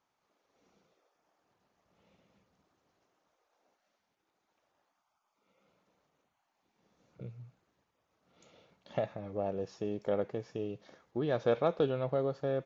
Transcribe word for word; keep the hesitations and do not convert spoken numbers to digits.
Vale, sí, claro que sí. Uy, hace rato yo no juego ese